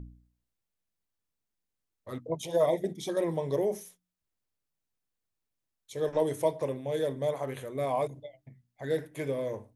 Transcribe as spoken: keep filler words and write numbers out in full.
البلد شجر، عارف انت شجر المنجروف؟ شجر اللي هو بيفلتر الميه المالحه بيخليها عذبه، حاجات كده اه.